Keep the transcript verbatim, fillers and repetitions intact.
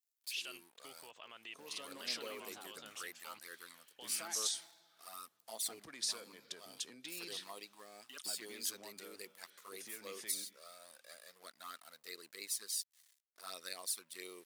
stand Goku auf einmal neben ihm. Und also, I'm pretty certain it didn't. Indeed, Mardi Gras yep. series that they do, they have parade floats uh, and whatnot on a daily basis. Uh, they also do